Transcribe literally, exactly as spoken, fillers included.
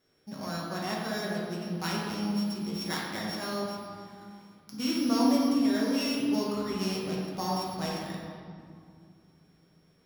or whatever, like we can buy things to distract ourselves. These momentarily will create like false pleasure.